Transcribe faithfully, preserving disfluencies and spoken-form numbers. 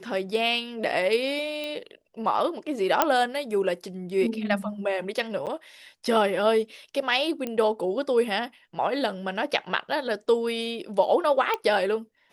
thời gian để mở một cái gì đó lên á, dù là trình duyệt hay là phần mềm đi chăng nữa. Trời ơi, cái máy Windows cũ của tôi hả, mỗi lần mà nó chập mạch á là tôi vỗ nó quá trời luôn.